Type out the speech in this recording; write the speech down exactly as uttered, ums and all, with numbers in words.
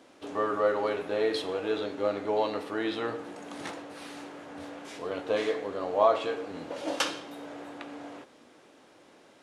Bird right away today, so it isn't going to go in the freezer. We're going to take it, we're going to wash it, and